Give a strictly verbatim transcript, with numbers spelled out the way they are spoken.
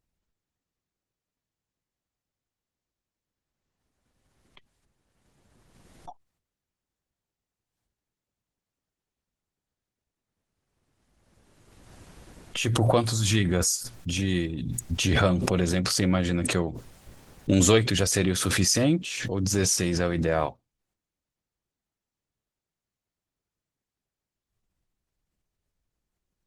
Tipo, quantos gigas de, de RAM, por exemplo, você imagina que eu, uns oito já seria o suficiente? Ou dezesseis é o ideal?